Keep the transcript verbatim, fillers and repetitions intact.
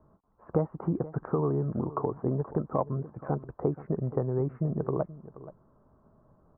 Scarcity of petroleum will cause significant problems for transportation and generation of electricity.